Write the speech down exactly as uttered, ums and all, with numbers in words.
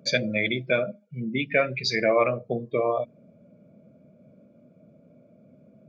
en negrita indican que se grabaron junto a